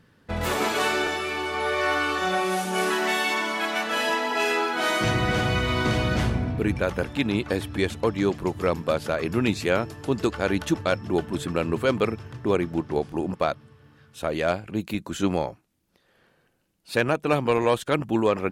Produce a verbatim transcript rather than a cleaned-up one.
Berita terkini S B S Audio Program Bahasa Indonesia untuk hari Jumat dua puluh sembilan November dua ribu dua puluh empat. Saya Riki Kusumo. Senat telah meloloskan puluhan